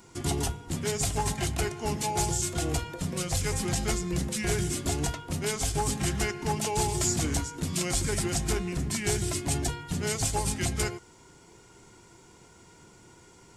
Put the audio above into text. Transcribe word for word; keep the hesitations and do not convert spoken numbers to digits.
Es porque te conozco, no es que tú estés mintiendo. Es porque me conoces, no es que yo esté mintiendo. Es porque te